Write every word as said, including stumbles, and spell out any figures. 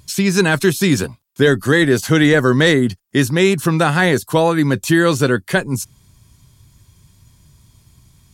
season after season. Their greatest hoodie ever made is made from the highest quality materials that are cut and